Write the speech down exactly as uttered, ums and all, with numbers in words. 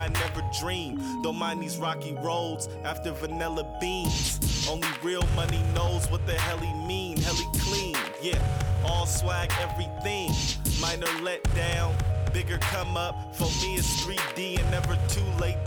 I never dream. Don't mind these rocky roads after vanilla beans. Only real money knows what the hell he mean. Hell he clean, yeah, all swag, everything. Minor let down, bigger come up. For me it's three D and never too late.